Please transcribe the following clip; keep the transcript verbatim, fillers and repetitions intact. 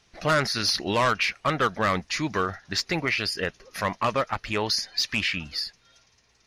"Plance's" large underground tuber distinguishes it from other "Apios" species.